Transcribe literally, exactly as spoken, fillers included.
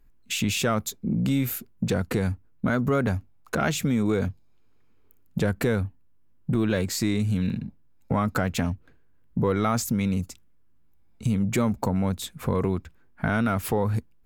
she shout, "Give Jacquel, my brother, catch me well." Jacquel do like say him wan catch am, but last minute him jump comot for road. Hannah fall